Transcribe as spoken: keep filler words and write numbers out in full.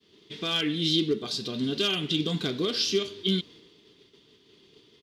Pas lisible par cet ordinateur, on clique donc à gauche sur Initialize.